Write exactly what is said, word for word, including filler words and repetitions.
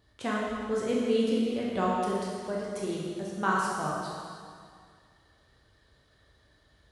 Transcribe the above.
Champ was immediately adopted by the team as mascot.